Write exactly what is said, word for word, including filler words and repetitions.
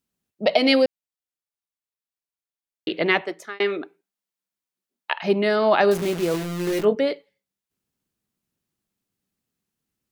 and it was, and at the time, I know I was maybe a little bit